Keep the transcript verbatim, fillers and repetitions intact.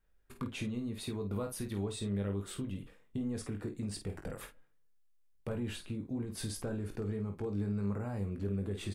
В подчинении всего двадцать восемь мировых судей и несколько инспекторов. Парижские улицы стали в то время подлинным раем для многочисленных